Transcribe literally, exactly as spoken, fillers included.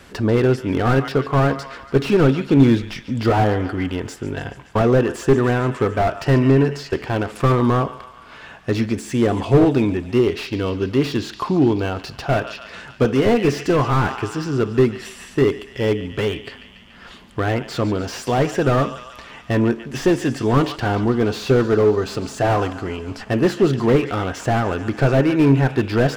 tomatoes and the artichoke hearts, but you know, you can use drier ingredients than that. I let it sit around for about ten minutes to kind of firm up. As you can see, I'm holding the dish. You know, the dish is cool now to touch, but the egg is still hot because this is a big, thick egg bake, right? So I'm going to slice it up, and since it's lunchtime, we're going to serve it over some salad greens. And this was great on a salad because I didn't even have to dress